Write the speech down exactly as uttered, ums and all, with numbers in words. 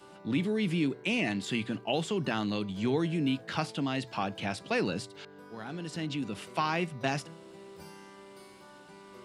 leave a review, and so you can also download your unique customized podcast playlist, where I'm going to send you the five best